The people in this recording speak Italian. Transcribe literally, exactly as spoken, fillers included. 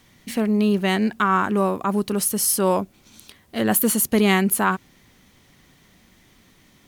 Verniven ha, lo, ha avuto lo stesso, eh, la stessa esperienza.